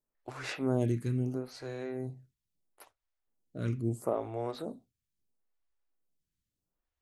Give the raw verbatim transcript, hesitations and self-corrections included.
Uy, marica, no lo sé. ¿Algo famoso?